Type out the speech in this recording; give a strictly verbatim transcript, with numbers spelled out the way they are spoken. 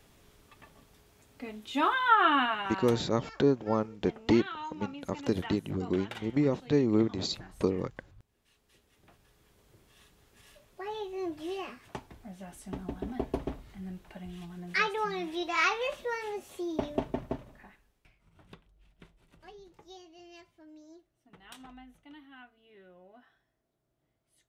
Good job. Because after one the and date, I mean after the date you are going, maybe after you go with the simple one. Why are you gonna do that? Or zesting the lemon and then putting the lemon. I don't want to do that. I just want to see you. Okay. Are you getting it for me? So now Mama's gonna have you